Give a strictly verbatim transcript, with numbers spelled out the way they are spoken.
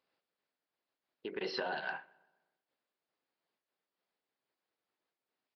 Qué pesada.